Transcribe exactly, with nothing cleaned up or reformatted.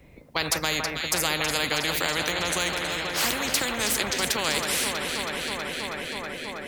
went to my designer that I go to for everything, and I was like, how do we turn this into a toy?